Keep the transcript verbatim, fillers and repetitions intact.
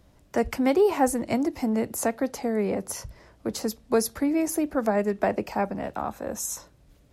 The committee has an independent secretariat which has, was previously provided by the Cabinet Office.